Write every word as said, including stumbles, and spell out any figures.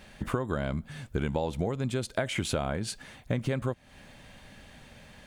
program that involves more than just exercise and can provide